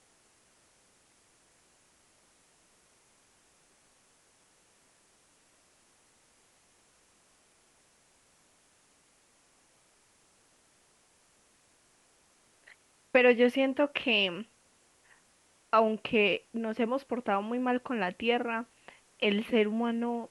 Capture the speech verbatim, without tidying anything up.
Pero yo siento que, aunque nos hemos portado muy mal con la tierra, el ser humano